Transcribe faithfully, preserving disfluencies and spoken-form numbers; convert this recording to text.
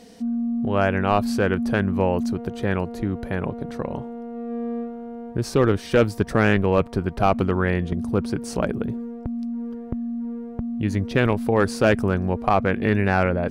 We'll add an offset of ten volts with the channel two panel control. This sort of shoves the triangle up to the top of the range and clips it slightly. Using channel four cycling, we'll pop it in and out of that